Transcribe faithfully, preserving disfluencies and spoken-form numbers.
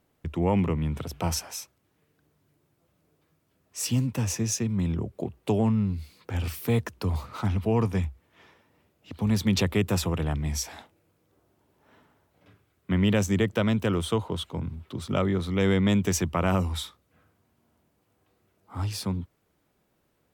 de tu hombro mientras pasas. Sientas ese melocotón perfecto al borde y pones mi chaqueta sobre la mesa. Me miras directamente a los ojos con tus labios levemente separados. Ay, son